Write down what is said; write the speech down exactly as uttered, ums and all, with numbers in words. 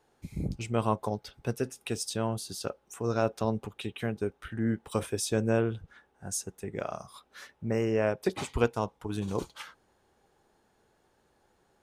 Je me rends compte. Peut-être une question, c'est ça. Faudrait attendre pour quelqu'un de plus professionnel à cet égard. Mais euh, peut-être que je pourrais t'en poser une autre.